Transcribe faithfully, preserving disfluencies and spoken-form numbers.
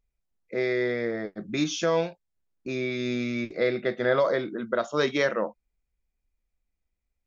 eh, Vision y el que tiene lo, el, el brazo de hierro.